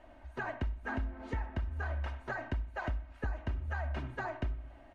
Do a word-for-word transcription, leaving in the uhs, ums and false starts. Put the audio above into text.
Say, say, yeah, say, say, say, say, say, say.